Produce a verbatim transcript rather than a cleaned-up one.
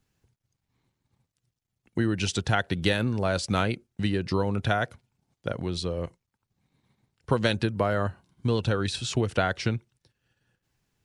We were just attacked again last night via drone attack. That was uh, prevented by our military's swift action.